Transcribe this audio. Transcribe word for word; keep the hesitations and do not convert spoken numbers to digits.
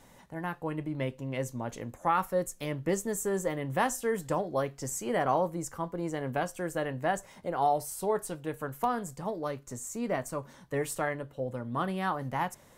they're not going to be making as much in profits, and businesses and investors don't like to see that. All of these companies and investors that invest in all sorts of different funds don't like to see that. So they're starting to pull their money out, and that's